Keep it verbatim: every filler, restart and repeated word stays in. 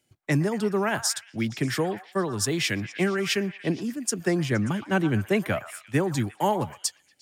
And they'll do the rest. Weed control, fertilization, aeration, and even some things you might not even think of. They'll do all of it.